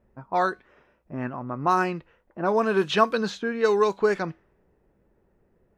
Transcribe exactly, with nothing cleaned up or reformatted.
my heart and on my mind. And I wanted to jump in the studio real quick. I'm